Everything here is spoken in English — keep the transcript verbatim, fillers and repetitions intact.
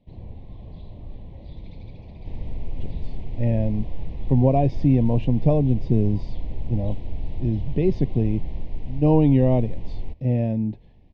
And from what I see, emotional intelligence is, you know, is basically knowing your audience and